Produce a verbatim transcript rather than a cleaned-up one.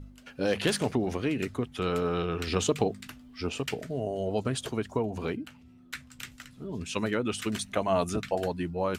Euh, qu'est-ce qu'on peut ouvrir? Écoute, euh, je sais pas. Je sais pas. On va bien se trouver de quoi ouvrir. On est sûrement capable de se trouver une petite commandite pour avoir des boîtes